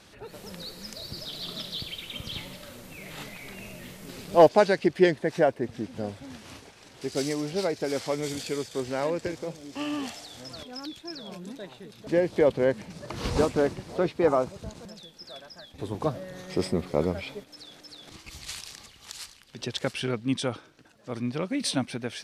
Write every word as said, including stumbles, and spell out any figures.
O, patrz jakie piękne kwiaty kwitną. Tylko nie używaj telefonu, żeby się rozpoznało, tylko... Ja mam czerwony. Gdzie jest Piotrek? Piotrek, kto śpiewa? Sosnówka? Sosnówka, dobrze. Wycieczka przyrodniczo-ornitologiczna przede wszystkim.